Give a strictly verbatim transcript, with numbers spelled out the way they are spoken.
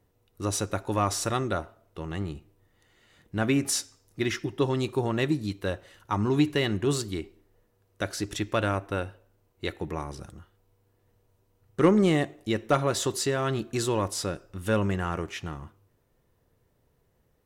Zase taková sranda to není. Navíc, když u toho nikoho nevidíte a mluvíte jen do zdi, tak si připadáte jako blázen. Pro mě je tahle sociální izolace velmi náročná.